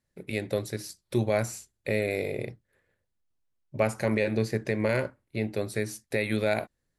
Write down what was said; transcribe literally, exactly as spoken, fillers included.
y entonces tú vas, eh, vas cambiando ese tema y entonces te ayuda